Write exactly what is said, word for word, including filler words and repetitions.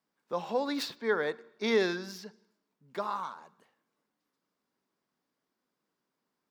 The Holy Spirit is God.